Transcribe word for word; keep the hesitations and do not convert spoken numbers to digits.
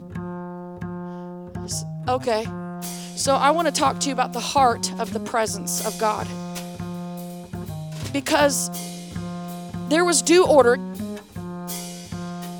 Okay. So I want to talk to you about the heart of the presence of God. Because there was due order.